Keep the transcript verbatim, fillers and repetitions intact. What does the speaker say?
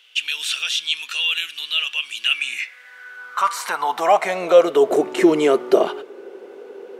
君を探しに向かわれるのならば南へ。かつてのドラケンガルド国境にあった